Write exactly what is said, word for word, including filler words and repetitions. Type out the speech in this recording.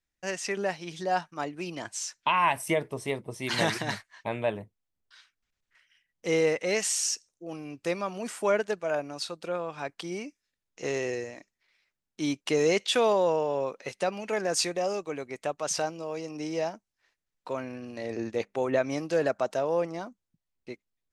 Es decir, las Islas Malvinas. Ah, cierto, cierto, sí, Malvinas. Ándale. Eh, es un tema muy fuerte para nosotros aquí eh, y que de hecho está muy relacionado con lo que está pasando hoy en día con el despoblamiento de la Patagonia, que